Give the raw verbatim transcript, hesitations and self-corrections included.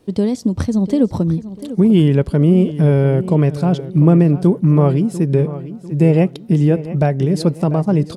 Je te laisse nous présenter le premier. Oui, le premier euh, court-métrage, Memento Mori, c'est de Derek Elliott Bagley. Soit dit en passant, les,